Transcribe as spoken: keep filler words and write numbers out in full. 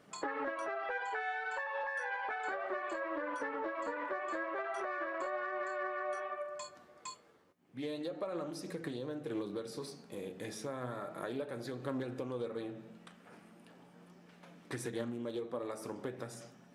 Bien, ya para la música que lleva entre los versos, eh, esa, ahí la canción cambia el tono de re, que sería mi mayor para las trompetas,